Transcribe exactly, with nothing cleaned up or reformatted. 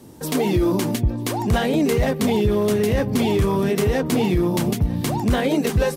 Me yo, now in they help me yo, they help me yo, they help me yo. Now in the bless